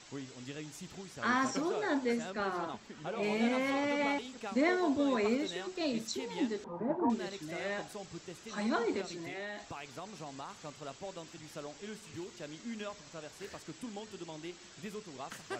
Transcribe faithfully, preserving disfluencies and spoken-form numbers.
Oui, on dirait une citrouille, ça. Ah,そうなんですか。えー、でももう演習券いちねんで取れるんですね。早いですね。Par exemple, Jean-Marc, entre la porte d'entrée du salon et le studio, tu as mis une heure pour traverser parce que tout le monde te demandait des autographes.